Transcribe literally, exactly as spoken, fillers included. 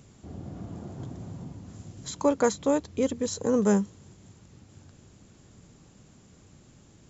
сколько стоит ирбис нб